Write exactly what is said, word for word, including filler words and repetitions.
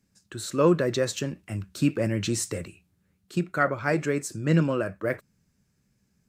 to slow digestion and keep energy steady. Keep carbohydrates minimal at breakfast.